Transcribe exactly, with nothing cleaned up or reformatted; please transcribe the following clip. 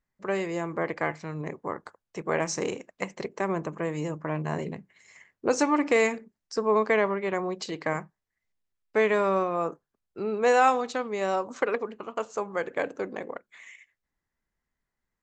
prohibían ver Cartoon Network. Tipo, era así, estrictamente prohibido para nadie. No sé por qué, supongo que era porque era muy chica, pero me daba mucho miedo por alguna razón ver Cartoon Network.